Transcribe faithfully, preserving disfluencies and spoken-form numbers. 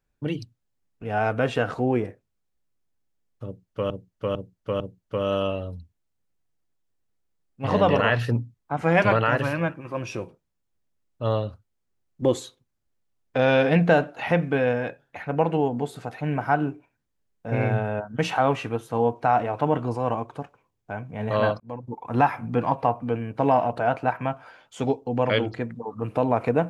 عمري. يا باشا اخويا. طب طب طب طب طب. ناخدها يعني انا بالراحه. عارف ان. طب انا هفهمك عارف. هفهمك نظام الشغل. اه. بص. آه انت تحب، آه احنا برضو بص فاتحين محل. امم. آه مش حواوشي بس، هو بتاع يعتبر جزارة اكتر. فاهم يعني، احنا اه. برضو لحم بنقطع، بنطلع قطعات لحمة، سجق برضو حلو. وكبدة وبنطلع كده.